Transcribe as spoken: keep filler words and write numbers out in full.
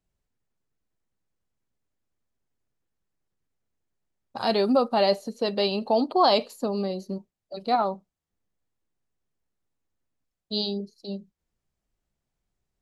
Caramba, parece ser bem complexo mesmo. Legal. Sim, sim.